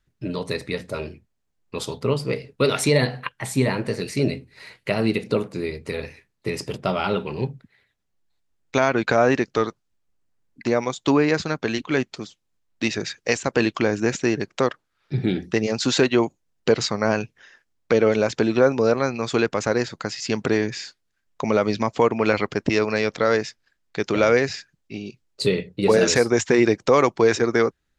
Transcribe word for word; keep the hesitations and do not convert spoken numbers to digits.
no te despiertan los otros, ve. Bueno, así era, así era antes el cine. Cada director te, te, te despertaba algo, ¿no? Claro, y cada director, digamos, tú veías una película y tú dices, esta película es de este director. Ujú. Tenían su sello personal, pero en las películas modernas no suele pasar eso, casi siempre es como la misma fórmula repetida una y otra vez, que tú la Claro. ves y Sí, y ya puede ser sabes. de este director o puede ser de otro.